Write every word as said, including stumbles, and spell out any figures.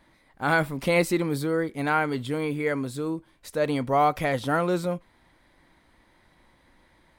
I'm from Kansas City, Missouri, and I'm a junior here at Mizzou studying broadcast journalism.